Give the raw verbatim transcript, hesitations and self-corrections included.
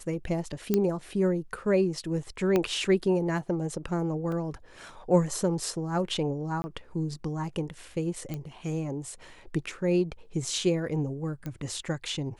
they passed, a female fury crazed with drink shrieking anathemas upon the world, or some slouching lout whose blackened face and hands betrayed his share in the work of destruction.